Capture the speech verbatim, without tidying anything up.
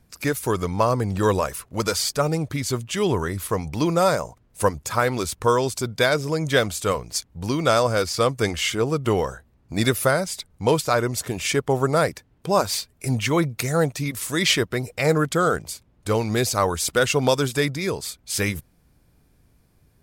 Gift for the mom in your life with a stunning piece of jewelry from Blue Nile. From timeless pearls to dazzling gemstones, Blue Nile has something she'll adore. Need it fast? Most items can ship overnight. Plus, enjoy guaranteed free shipping and returns. Don't miss our special Mother's Day deals. Save